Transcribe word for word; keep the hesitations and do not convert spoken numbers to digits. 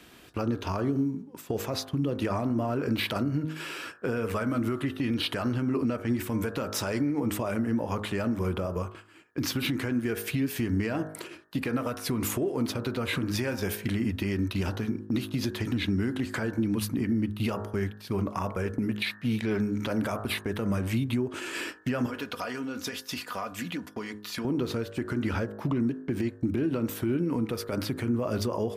Planetarium vor fast hundert Jahren mal entstanden, äh, weil man wirklich den Sternenhimmel unabhängig vom Wetter zeigen und vor allem eben auch erklären wollte. Aber inzwischen können wir viel, viel mehr. Die Generation vor uns hatte da schon sehr, sehr viele Ideen. Die hatte nicht diese technischen Möglichkeiten. Die mussten eben mit Diaprojektion arbeiten, mit Spiegeln. Dann gab es später mal Video. Wir haben heute dreihundertsechzig Grad Videoprojektion. Das heißt, wir können die Halbkugel mit bewegten Bildern füllen und das Ganze können wir also auch